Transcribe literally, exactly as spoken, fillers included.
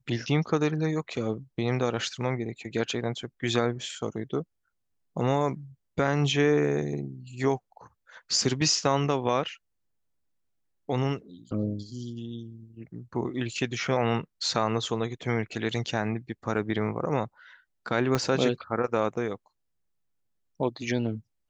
Bildiğim kadarıyla yok ya. Benim de araştırmam gerekiyor. Gerçekten çok güzel bir soruydu. Ama bence yok. Sırbistan'da var. Onun Hmm. y- bu ülke düşün, onun sağında solundaki tüm ülkelerin kendi bir para birimi var ama galiba sadece Evet, Karadağ'da yok. hadi canım.